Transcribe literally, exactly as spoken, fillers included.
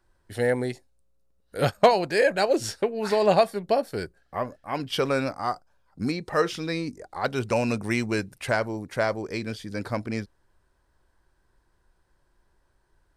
Your family? Oh damn, that was what was all the huff and puffing. I'm I'm chilling. I me personally, I just don't agree with travel travel agencies and companies.